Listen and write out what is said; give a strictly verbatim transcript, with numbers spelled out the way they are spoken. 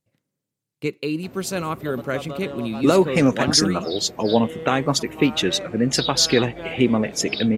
Get eighty percent off your impression kit when you use Low hemoglobin levels are one of the diagnostic features of an intravascular hemolytic anemia.